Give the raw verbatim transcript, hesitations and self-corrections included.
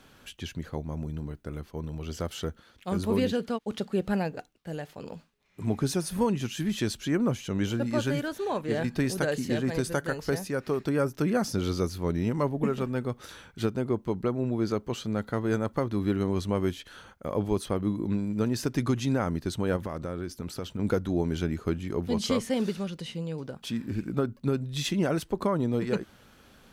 Przecież Michał ma mój numer telefonu, może zawsze On zadzwonić. Powie, że to oczekuje pana telefonu. Mogę zadzwonić, oczywiście, z przyjemnością. Jeżeli, to po jeżeli, tej rozmowie jeżeli to jest, taki, się, jeżeli to jest taka kwestia, to, to, ja, to jasne, że zadzwonię. Nie ma w ogóle żadnego, żadnego problemu. Mówię, zaproszę na kawę. Ja naprawdę uwielbiam rozmawiać o Wrocławiu. No niestety godzinami. To jest moja wada, że jestem strasznym gadułą, jeżeli chodzi o Wrocław. No dzisiaj Sejm być może to się nie uda. Ci, no, no dzisiaj nie, ale spokojnie. No ja...